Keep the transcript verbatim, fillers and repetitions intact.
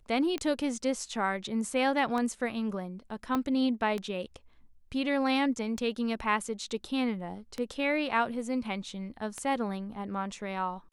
Then he took his discharge and sailed at once for England, accompanied by Jake, Peter Lambton, taking a passage to Canada to carry out his intention of settling at Montreal.